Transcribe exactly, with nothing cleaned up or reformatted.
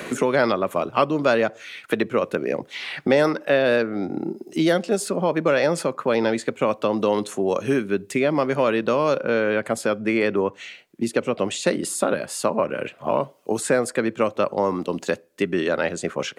Fråga henne i alla fall. Hade hon värja? För det pratar vi om. Men eh, egentligen så har vi bara en sak kvar innan vi ska prata om de två huvudteman vi har idag. Eh, jag kan säga att det är då, vi ska prata om kejsare, tsarer. Ja. Och sen ska vi prata om de trettio byarna i Helsingfors.